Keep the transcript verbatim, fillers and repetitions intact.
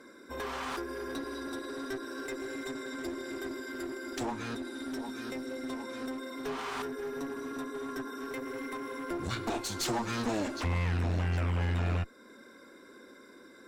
Turn it up.